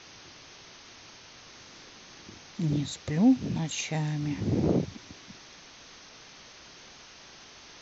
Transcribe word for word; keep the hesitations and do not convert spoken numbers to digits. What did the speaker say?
не сплю ночами.